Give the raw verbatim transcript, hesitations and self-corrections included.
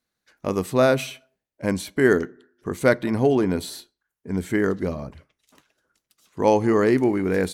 of the flesh and spirit, perfecting holiness in the fear of God. For all who are able, we would ask